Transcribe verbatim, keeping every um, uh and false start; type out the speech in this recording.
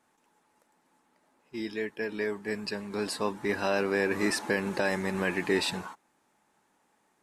He later lived in jungles of Bihar where he spent time in meditation.